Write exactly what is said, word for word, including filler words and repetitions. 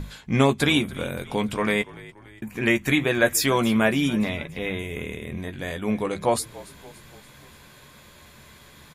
no triv contro le, le trivellazioni marine e nel, lungo le coste